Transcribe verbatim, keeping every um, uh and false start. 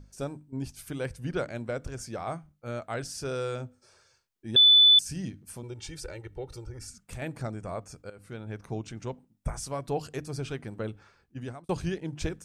dann nicht vielleicht wieder ein weiteres Jahr äh, als äh, ja, sie von den Chiefs eingebockt und ist kein Kandidat äh, für einen Head-Coaching-Job. Das war doch etwas erschreckend, weil wir haben doch hier im Chat